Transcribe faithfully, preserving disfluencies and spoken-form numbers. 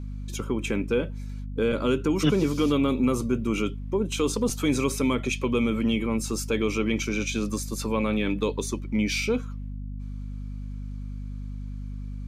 trochę ucięty, ale to łóżko nie wygląda na, na zbyt duże. Powiedz, czy osoba z twoim wzrostem ma jakieś problemy wynikające z tego, że większość rzeczy jest dostosowana, nie wiem, do osób niższych?